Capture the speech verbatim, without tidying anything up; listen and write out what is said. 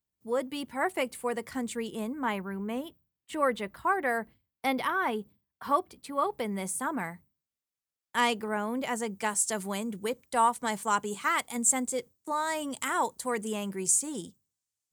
would be perfect for the country inn my roommate, Georgia Carter, and I hoped to open this summer. I groaned as a gust of wind whipped off my floppy hat and sent it flying out toward the angry sea.